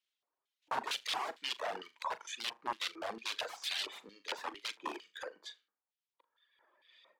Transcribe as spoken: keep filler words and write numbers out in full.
Und ich tat mit einem Kopfnicken dem Mendel das Zeichen, dass er wieder gehen könnte.